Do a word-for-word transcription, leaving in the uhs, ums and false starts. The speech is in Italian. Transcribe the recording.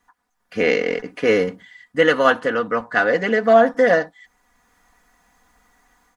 che, che delle volte lo bloccava e delle volte